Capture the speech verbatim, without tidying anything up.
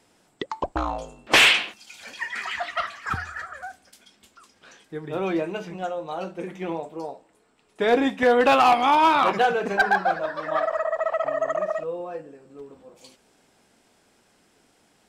எப்படி ப்ரோ என்ன செஞ்சாலும் மேல தெரிக்கணும் அப்புறம் தெரிக்க விடலாமா ரெண்டால தெரிக்க மாட்டோம் அப்புறமா நம்ம ஸ்லோவா இதுல உள்ள விட போறோம்